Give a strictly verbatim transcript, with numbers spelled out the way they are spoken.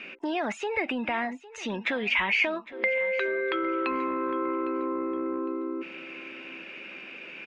你有新的订单，请注意查收。